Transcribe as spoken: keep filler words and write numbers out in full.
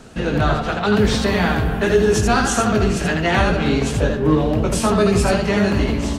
enough to understand that it is not somebody's anatomies that rule, but somebody's identities.